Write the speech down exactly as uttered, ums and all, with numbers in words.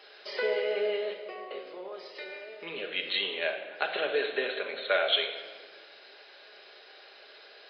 Minha vidinha, através desta mensagem,